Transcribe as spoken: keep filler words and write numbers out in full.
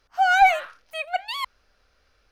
เฮ้ยจริงปะเนี่ย